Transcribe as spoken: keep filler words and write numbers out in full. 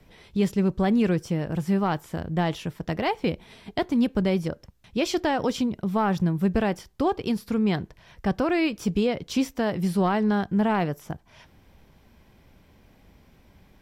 Если вы планируете развиваться дальше в фотографии, это не подойдет. Я считаю очень важным выбирать тот инструмент, который тебе чисто визуально нравится.